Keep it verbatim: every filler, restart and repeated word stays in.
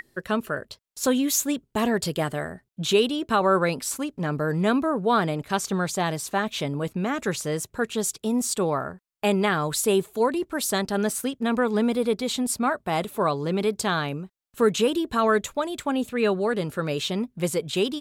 for comfort, so you sleep better together. J D Power ranks Sleep Number number one in customer satisfaction with mattresses purchased in-store. And now save forty percent on the Sleep Number Limited Edition Smart Bed for a limited time. For J D Power twenty twenty-three award information, visit j d